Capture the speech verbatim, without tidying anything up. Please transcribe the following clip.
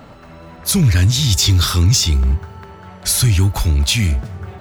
纵然疫情横行，虽有恐惧，